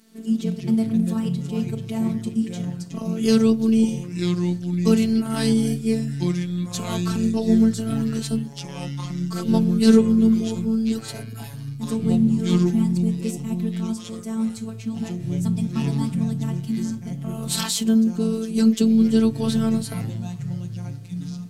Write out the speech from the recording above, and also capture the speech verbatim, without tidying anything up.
Egypt and then invite Jacob down to Egypt. 여러분이 어린 아이에게 정확한 복음을 전하는 것은 그만큼 여러분도 모르는 역사입니다. So when you transmit this accurate gospel down to our children, something unimaginable like that can happen. 사실은 그 영적 문제로 고생하는 사람